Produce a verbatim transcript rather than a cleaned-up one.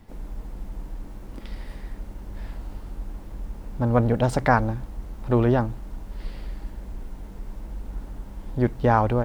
มันวันหยุดราชการนะดูหรือยังหยุดยาวด้วย